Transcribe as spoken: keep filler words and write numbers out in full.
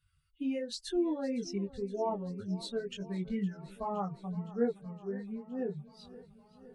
He is too lazy to waddle in search of a dinner far from the river where he lives.